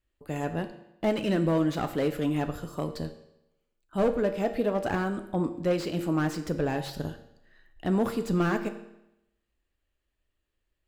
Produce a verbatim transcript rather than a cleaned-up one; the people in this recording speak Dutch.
hebben en in een bonusaflevering hebben gegoten. Hopelijk heb je er wat aan om deze informatie te beluisteren. En mocht je te maken